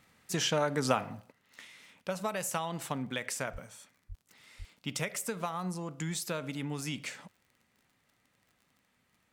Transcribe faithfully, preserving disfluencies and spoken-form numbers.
Gesang. Das war der Sound von Black Sabbath. Die Texte waren so düster wie die Musik.